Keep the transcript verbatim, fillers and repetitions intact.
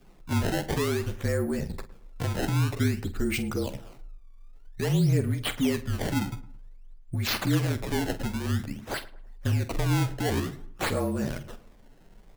and all carried a fair wind, and over appeared the Persian Gulf. When we had reached the open sea, we steered our course to the Indies, and the twentieth day saw land.